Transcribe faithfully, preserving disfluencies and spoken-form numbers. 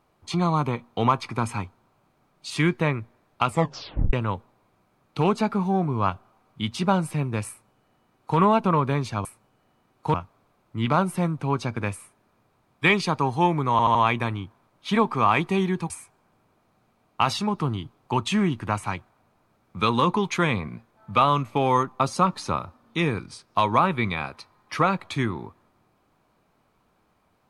内側でお待ちください。終点浅草での到着ホームはいちばん線です。この後の電車はにばん線到着です。電車とホームの間に広く空いているところです。足元にご注意ください。The local train bound for Asakusa is arriving at track two.